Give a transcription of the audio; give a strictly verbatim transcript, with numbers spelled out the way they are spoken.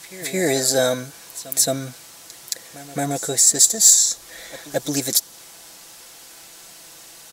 Here is um, some Myrmecocystis. I believe it's